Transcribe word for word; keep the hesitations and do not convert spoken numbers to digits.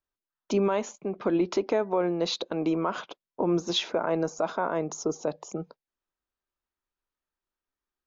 Die meisten Politiker wollen nicht an die Macht, um sich für eine Sache einzusetzen.